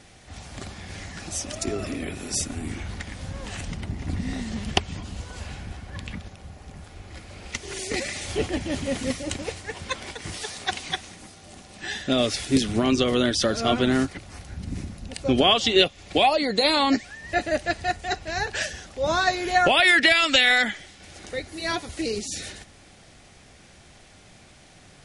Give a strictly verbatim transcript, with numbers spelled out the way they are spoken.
What's the deal here, this thing? Oh, he just runs over there and starts humping her. While she, while you're down, while you're down, while you're down there, break me off a piece.